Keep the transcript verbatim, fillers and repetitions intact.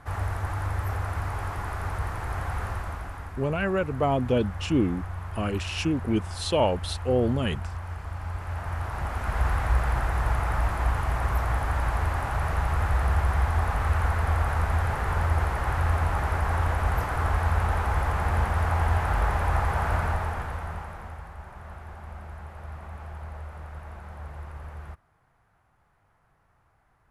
When I read about that Jew, I shook with sobs all night.